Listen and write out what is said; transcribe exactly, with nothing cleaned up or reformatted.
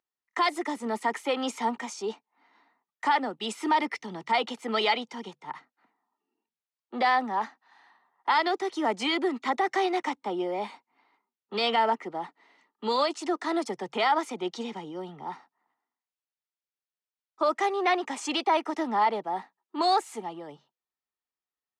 数々の作戦に参加し、かのビスマルクとの対決もやり遂げた。だがあの時は十分戦えなかったゆえ、願わくばもう一度彼女と手合わせできればよいが、他に何か知りたいことがあれば申すがよい。